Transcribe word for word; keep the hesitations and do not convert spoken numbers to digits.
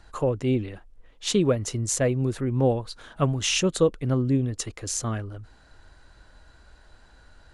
Cordelia. She went insane with remorse and was shut up in a lunatic asylum.